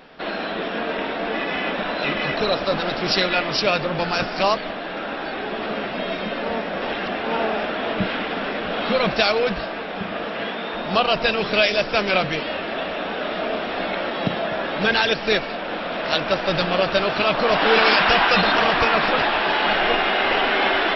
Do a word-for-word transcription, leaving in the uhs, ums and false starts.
الكرة اصطدمت في شيء ولن نشاهد ربما اسقاط. كرة بتعود مرة أخرى إلى سامي ربيع. منع للصيف. هل تصطدم مرة أخرى؟ كرة طويلة تصطدم مرة أخرى.